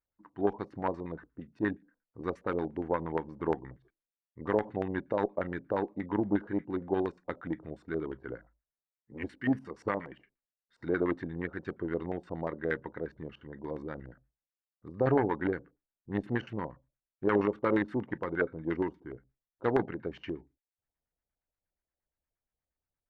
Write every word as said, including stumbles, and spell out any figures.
плохо смазанных петель заставил Дуванова вздрогнуть. Грохнул металл о металл, и грубый хриплый голос окликнул следователя. «Не спится, Саныч?» Следователь нехотя повернулся, моргая покрасневшими глазами. «Здорово, Глеб. Не смешно. Я уже вторые сутки подряд на дежурстве. Кого притащил?»